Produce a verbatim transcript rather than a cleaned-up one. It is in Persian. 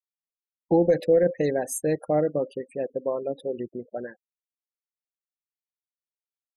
او به طور پیوسته کار با کیفیت بالا تولید می‌کند.